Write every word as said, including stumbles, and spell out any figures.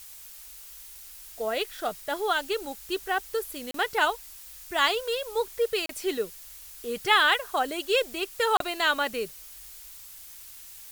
কয়েক সপ্তাহ আগে মুক্তিপ্রাপ্ত সিনেমাটাও প্রাইমেই মুক্তি পেয়েছিল! এটা আর হলে গিয়ে দেখতে হবে না আমাদের!